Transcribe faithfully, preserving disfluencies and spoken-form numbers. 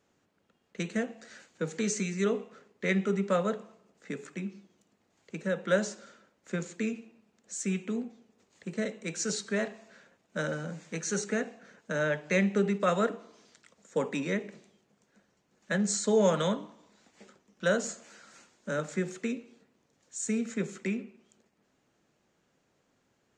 ठीक है, fifty C zero ten to the power fifty, ठीक है, प्लस फिफ्टी सी टू, ठीक है, x square x square ten to the power forty eight and so on on, plus fifty C fifty